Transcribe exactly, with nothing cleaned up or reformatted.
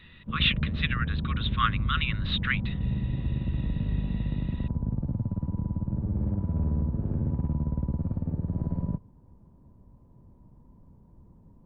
I should consider it as good as finding money in the street.